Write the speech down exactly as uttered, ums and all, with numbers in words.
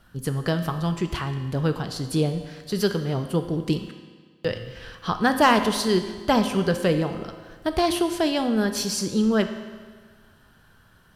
你怎么跟房仲去谈你们的汇款时间，所以这个没有做固定。对，好，那再来就是代书的费用了。那代书费用呢，其实因为